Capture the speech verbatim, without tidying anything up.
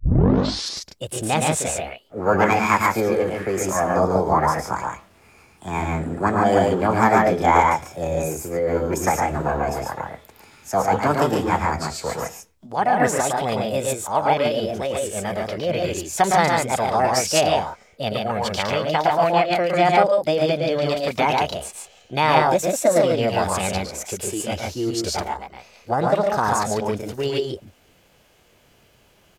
It's necessary. We're going to have to increase our local water supply. And one way we know how to do that is through recycling of our wastewater. So I don't think we have much choice. Water recycling is already in place in other communities, sometimes at a large scale. In Orange County, California, for example, they've been doing it for decades. Now, this facility near Los Angeles could see a huge development. One little cost more than three